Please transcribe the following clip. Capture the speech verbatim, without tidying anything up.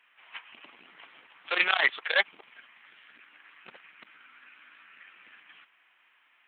Very nice, okay?